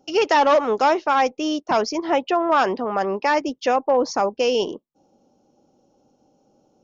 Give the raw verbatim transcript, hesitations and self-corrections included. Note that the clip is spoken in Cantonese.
司機大佬唔該快啲，頭先喺中環同民街跌咗部手機